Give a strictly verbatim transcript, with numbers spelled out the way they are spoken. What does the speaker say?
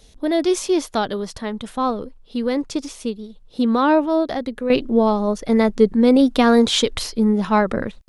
When Odysseus thought it was time to follow, he went to the city. He marveled at the great walls and at the many gallant ships in the harbors.